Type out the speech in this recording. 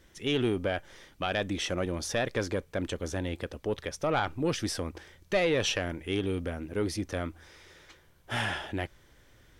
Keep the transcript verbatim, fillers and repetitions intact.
élőbe, bár eddig sem nagyon szerkezgettem, csak a zenéket a podcast alá, most viszont teljesen élőben rögzítem. Ne-